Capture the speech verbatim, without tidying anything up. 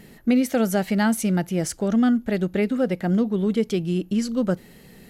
Министерот за финансии Матијас Корман предупредува дека многу луѓе ќе ги изгубат